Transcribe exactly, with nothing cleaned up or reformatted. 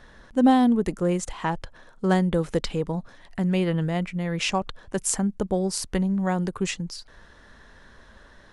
The man with the glazed hat leaned over the table and made an imaginary shot that sent the ball spinning round the cushions.